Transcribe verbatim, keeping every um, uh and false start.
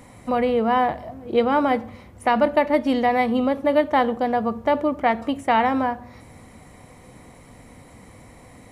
મળે એવા એવામાં જ સાબરકાંઠા જિલ્લાના હિંમતનગર તાલુકાના વક્તાપુર પ્રાથમિક શાળામાં